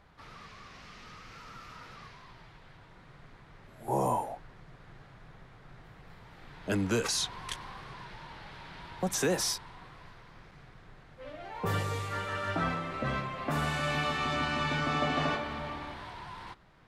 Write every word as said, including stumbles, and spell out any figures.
Whoa. And this. What's this?